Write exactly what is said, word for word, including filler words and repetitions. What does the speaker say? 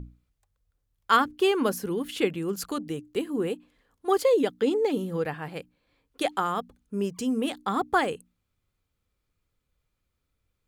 आपके मसरूफ शेड्यूल्स को देखते हुए मुझे यकीन नहीं हो रहा है कि आप मीटिंग में आ पाए।